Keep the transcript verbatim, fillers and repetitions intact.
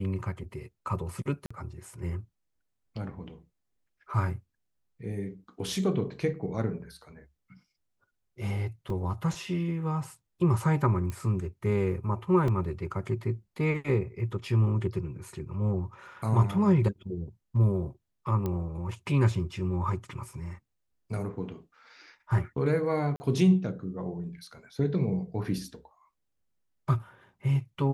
にかけて稼働するっていう感じですね。なるほど。はい。えー、お仕事って結構あるんですかね。えーっと、私は今埼玉に住んでて、まあ都内まで出かけてって、えっと、注文を受けてるんですけれども、まあ都あ内だともう、あの、ひっきりなしに注文入ってきますね。あ、なるほど。はい。それは個人宅が多いんですかね。それともオフィスとか。あ、えーっと、